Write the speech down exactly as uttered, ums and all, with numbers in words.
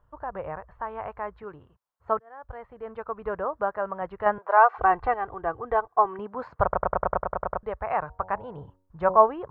K B R, saya Eka Juli. Saudara Presiden Joko Widodo bakal mengajukan draft rancangan undang-undang Omnibus per D P R pekan ini. Jokowi